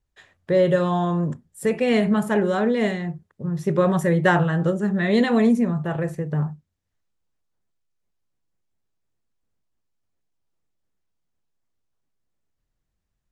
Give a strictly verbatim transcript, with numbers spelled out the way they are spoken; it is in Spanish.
pero mm, sé que es más saludable mm, si podemos evitarla, entonces me viene buenísimo esta receta.